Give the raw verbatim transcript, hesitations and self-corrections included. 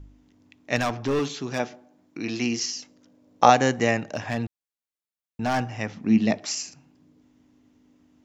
And of those who have released, other than a handful, none have relapsed.